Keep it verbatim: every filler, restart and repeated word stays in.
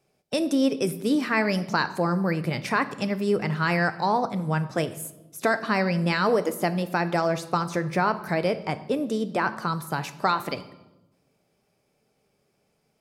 Indeed is the hiring platform where you can attract, interview, and hire all in one place. Start hiring now with a seventy-five dollars sponsored job credit at indeed.com slash profiting.